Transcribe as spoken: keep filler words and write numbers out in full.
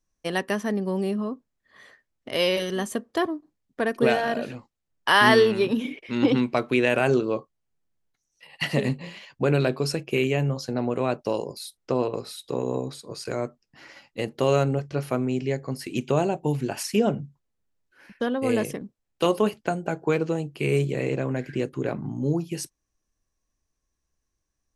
en la casa ningún hijo, eh, la aceptaron para cuidar Claro. a alguien. Para cuidar algo. Sí. Bueno, la cosa es que ella nos enamoró a todos, todos, todos, o sea, en toda nuestra familia consi- y toda la población. Toda la eh, población. Todos están de acuerdo en que ella era una criatura muy